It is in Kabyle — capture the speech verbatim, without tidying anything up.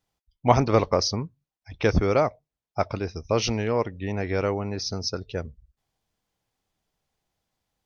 Muḥend Belqasem, akka tura aql-it d ajenyur n yinagarawen isensa lkamm.